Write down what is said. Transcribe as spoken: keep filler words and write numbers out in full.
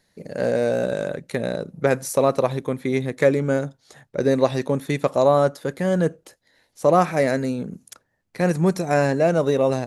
آه، بعد الصلاة راح يكون فيه كلمة، بعدين راح يكون فيه فقرات. فكانت صراحة يعني كانت متعة لا نظير لها.